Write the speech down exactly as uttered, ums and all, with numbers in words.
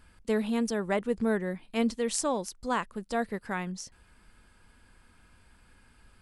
Their hands are red with murder, and their souls black with darker crimes.